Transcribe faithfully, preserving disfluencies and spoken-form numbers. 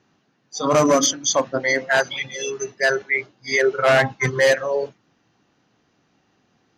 Several versions of the name have been used: Galric, Gaelrac, Galerno.